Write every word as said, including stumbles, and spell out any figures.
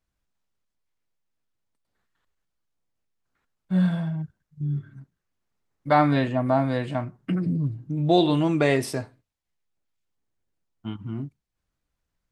Ben vereceğim, ben vereceğim. Bolu'nun B'si. Hı hı.